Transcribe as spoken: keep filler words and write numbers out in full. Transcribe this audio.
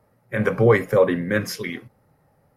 And the boy felt immensely.